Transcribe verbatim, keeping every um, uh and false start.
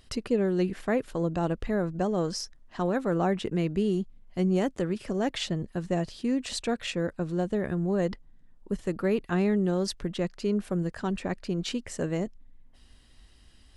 particularly frightful about a pair of bellows, however large it may be, and yet the recollection of that huge structure of leather and wood, with the great iron nose projecting from the contracting cheeks of it,